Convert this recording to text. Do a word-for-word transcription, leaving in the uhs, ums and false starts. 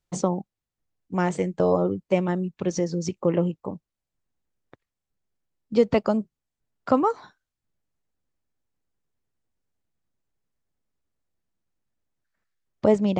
Eso más en todo el tema de mi proceso psicológico. Yo te con... ¿Cómo? Pues mira.